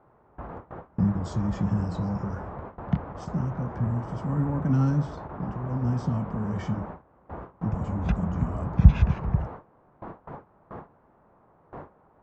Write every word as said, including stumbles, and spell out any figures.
You can see she has all her stock up here. It's just very organized. It's a real nice operation. I thought she was a good job.